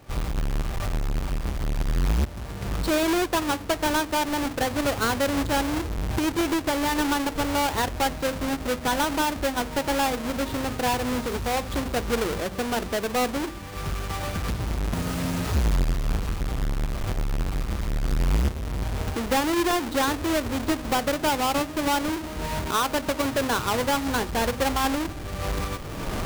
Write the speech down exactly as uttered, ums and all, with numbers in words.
చేనేత హస్త కళాకారులను ప్రజలు ఆదరించాలని టీటీడీ కళ్యాణ మండపంలో ఏర్పాటు చేసిన శ్రీ కళాభారతి హస్తకళా ఎగ్జిబిషన్ ను ప్రారంభించిన కోఆప్షన్ సభ్యులు ఎస్ఎంఆర్ పెదబాబు, ఘనంగా జాతీయ విద్యుత్ భద్రతా వారోత్సవాలు, ఆకట్టుకుంటున్న అవగాహన కార్యక్రమాలు,